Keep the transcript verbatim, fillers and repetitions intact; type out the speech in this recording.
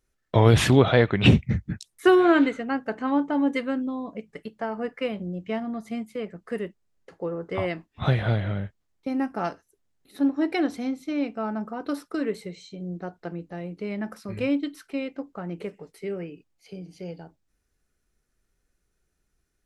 あ、すごい早くに。そうなんですよ。なんかたまたま自分のいたいた保育園にピアノの先生が来るところあ、で、はいはいはい。で、なんか、その保育園の先生がなんかアートスクール出身だったみたいで、なんかそのうん。芸術系とかに結構強い先生だっ